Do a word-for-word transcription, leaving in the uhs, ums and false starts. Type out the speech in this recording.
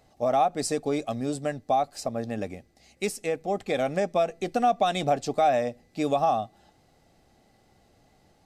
और आप इसे कोई अम्यूजमेंट पार्क समझने लगे। इस एयरपोर्ट के रनवे पर इतना पानी भर चुका है कि वहां